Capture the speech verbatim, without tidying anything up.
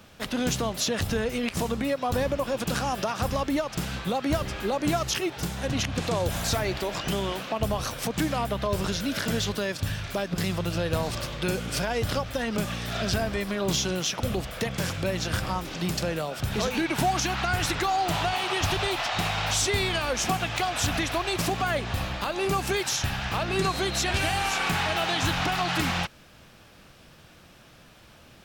De ruststand, zegt uh, Erik van der Meer, maar we hebben nog even te gaan. Daar gaat Labiat, Labiat, Labiat schiet en die schiet op de hoog. Dat zei ik toch, nul nul. Maar dan mag Fortuna, dat overigens niet gewisseld heeft bij het begin van de tweede helft, de vrije trap nemen. En zijn we inmiddels een seconde of dertig bezig aan die tweede helft. Is het nu de voorzet? Daar is de goal. Nee, dit is er niet. Sierhuis, wat een kans. Het is nog niet voorbij. Halilovic, Halilovic zegt het. En dan is het penalty.